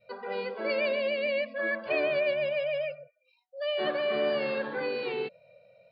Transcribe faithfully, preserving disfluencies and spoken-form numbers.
Receive her King, live free.